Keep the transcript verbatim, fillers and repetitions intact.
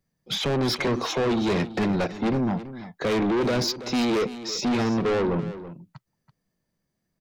Sonas kelkfoje en la filmo kaj ludas tie sian rolon.